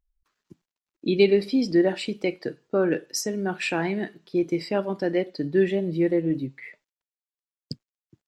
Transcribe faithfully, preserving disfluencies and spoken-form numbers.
Il est le fils de l'architecte Paul Selmersheim qui était fervent adepte d'Eugène Viollet-le-Duc.